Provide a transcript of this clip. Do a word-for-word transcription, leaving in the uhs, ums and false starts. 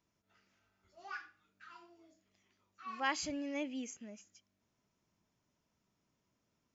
ваша ненавистность